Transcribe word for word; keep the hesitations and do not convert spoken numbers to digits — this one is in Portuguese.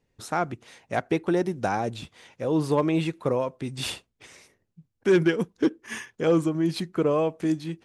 sabe? É a peculiaridade. É os homens de cropped, entendeu? É os homens de cropped.